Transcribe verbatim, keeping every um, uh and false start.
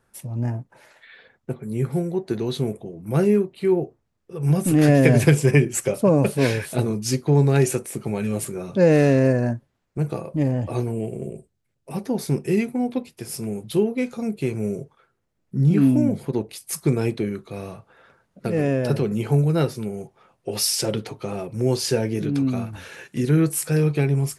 ですよね。なんか日本語ってどうしてもこう、前置きをまず書きたくなるええ、じゃないですか。そうそうであの、す。時効の挨拶とかもありますが、えなんか、え、ええ、あの、あとその英語の時ってその上下関係も日本うん、ほどきつくないというか、なんか、例えばええ、日本語ならその、おっしゃるとか、申し上げうるとか、ん、いろいろ使い分けあります